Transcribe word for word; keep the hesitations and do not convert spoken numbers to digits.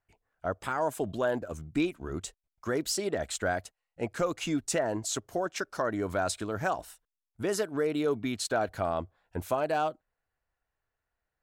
Our powerful blend of beetroot, grapeseed extract, and C O Q ten supports your cardiovascular health. Visit radio beats dot com and find out